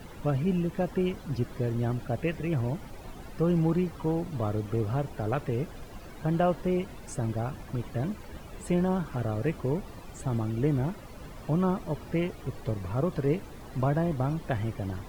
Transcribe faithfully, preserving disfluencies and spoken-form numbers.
ᱯᱟᱹᱦᱤᱞ ᱞᱮᱠᱟᱛᱮ ᱡᱤᱛᱠᱟᱹᱨ ᱧᱟᱢ ᱠᱟᱛᱮᱫ ᱨᱮᱦᱚᱸ ᱛᱳᱭᱢᱩᱨᱤ ᱠᱚ ᱵᱟᱹᱨᱩᱫᱽ ᱵᱮᱣᱦᱟᱨ ᱛᱟᱞᱟᱛᱮ ᱠᱷᱟᱱᱰᱟᱣᱛᱮ ᱥᱟᱸᱜᱟ ᱢᱤᱫᱴᱟᱝ ᱥᱮᱬᱟ ᱦᱟᱨᱟᱣ ᱨᱮᱠᱚ ᱥᱟᱢᱟᱝ ᱞᱮᱱᱟ᱾ ᱚᱱᱟ ᱚᱠᱛᱮ ᱩᱛᱛᱚᱨ ᱵᱷᱟᱨᱚᱛ ᱨᱮ ᱵᱟᱰᱟᱭ ᱵᱟᱝ ᱛᱟᱦᱮᱸ ᱠᱟᱱᱟ